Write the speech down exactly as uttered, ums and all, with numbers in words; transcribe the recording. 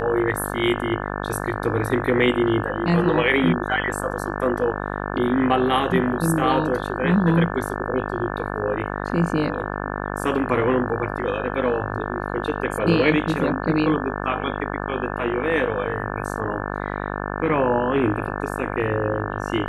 i vestiti, c'è scritto per esempio Made in Italy, esatto. Quando magari in Italia è stato soltanto imballato, imbustato, eccetera, uh-huh. eccetera, e questo prodotto tutto fuori. Sì, sì. È stato un paragone un po' particolare, però il concetto è quello. Sì, magari c'era un piccolo dettaglio, qualche piccolo dettaglio vero e restano. Però niente, fatto sta che sì,